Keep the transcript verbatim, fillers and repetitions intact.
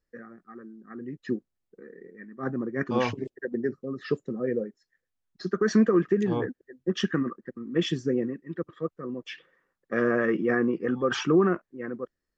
على على اليوتيوب، يعني بعد ما رجعت من اه الشغل كده بالليل خالص شفت الهايلايتس. بس انت كويس ان انت قلت لي اه ال- الماتش كان كان ماشي ازاي، يعني انت اتفرجت على الماتش. آه يعني البرشلونه يعني